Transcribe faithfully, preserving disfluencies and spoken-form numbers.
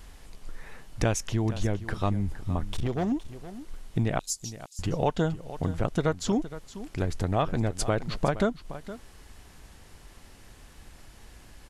Das Geodiagramm Markierung. In der ersten die Orte und Werte dazu. Gleich danach in der zweiten Spalte